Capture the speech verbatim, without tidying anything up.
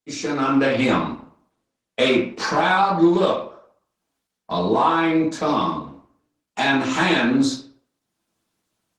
unto him, a proud look, a lying tongue, and hands